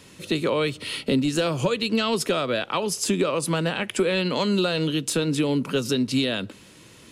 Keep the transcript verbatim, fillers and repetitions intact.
ich euch in dieser heutigen Ausgabe Auszüge aus meiner aktuellen Online-Rezension präsentieren.